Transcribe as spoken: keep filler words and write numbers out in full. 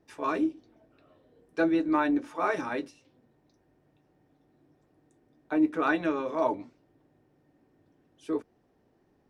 frei, dann wird meine Freiheit ein kleinerer Raum. So